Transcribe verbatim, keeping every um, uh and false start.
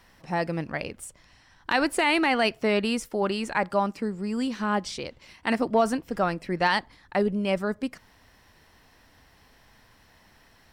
Pergament reads, I would say my late thirties, forties, I'd gone through really hard shit. And if it wasn't for going through that, I would never have become